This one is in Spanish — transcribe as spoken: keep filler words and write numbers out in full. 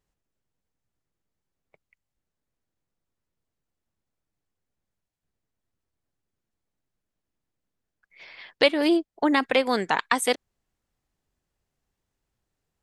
Pero y una pregunta, hacer